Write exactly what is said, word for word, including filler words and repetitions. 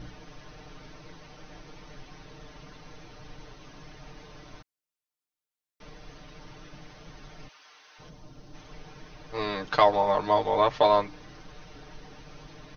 Hmm, kalmalar malmalar falan.